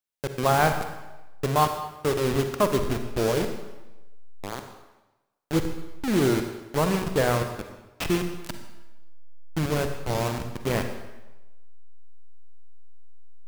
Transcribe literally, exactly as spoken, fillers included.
At last, the mock turtle recovered his voice. With tears running down his cheeks, he went on again.